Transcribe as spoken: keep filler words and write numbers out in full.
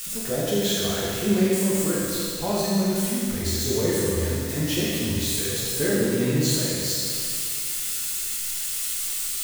The gadget stride he made for Fritz, pausing but a few paces away from him and shaking his fist fairly in his face.